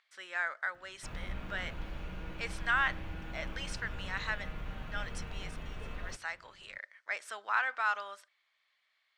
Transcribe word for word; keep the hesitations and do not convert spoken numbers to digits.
our, our waistband, but it's not, at least for me, I haven't known it to be as easy to recycle here, right? So water bottles,